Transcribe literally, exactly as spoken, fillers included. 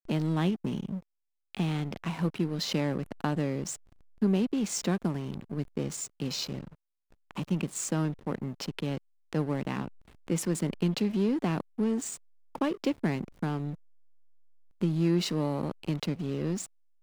enlightening, and I hope you will share it with others who may be struggling with this issue. I think it's so important to get the word out. This was an interview that was quite different from the usual interviews